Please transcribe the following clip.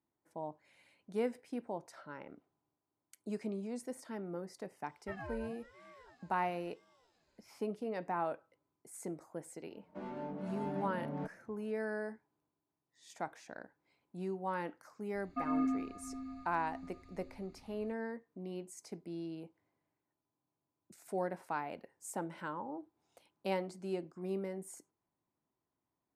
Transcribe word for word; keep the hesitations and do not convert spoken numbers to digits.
Give people time. You can use this time most effectively by thinking about simplicity. You want clear structure. You want clear boundaries. Uh, the, the container needs to be fortified somehow, and the agreements